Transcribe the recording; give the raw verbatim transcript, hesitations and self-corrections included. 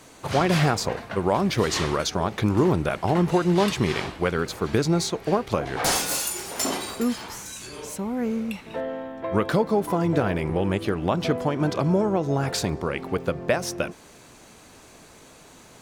Quite a hassle. The wrong choice in a restaurant can ruin that all-important lunch meeting, whether it's for business or pleasure. Oops, sorry. Rococo Fine Dining will make your lunch appointment a more relaxing break with the best that...